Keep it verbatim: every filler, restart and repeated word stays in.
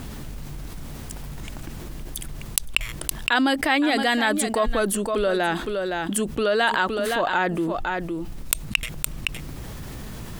Ame kae nye Ghana dukɔ ƒe dukplɔla? Dukplɔla Akuffo Addo.